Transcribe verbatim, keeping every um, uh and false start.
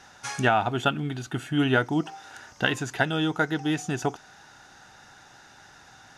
ja, habe ich dann irgendwie das Gefühl, ja gut, da ist jetzt kein Neujucker gewesen. Jetzt hockt